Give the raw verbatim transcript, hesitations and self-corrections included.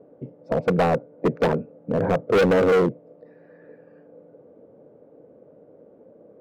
สองสัปดาห์ติดกันนะครับเพื่อไม่ให้